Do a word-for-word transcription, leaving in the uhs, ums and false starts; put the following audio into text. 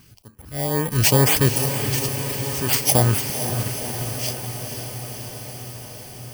Paul is also this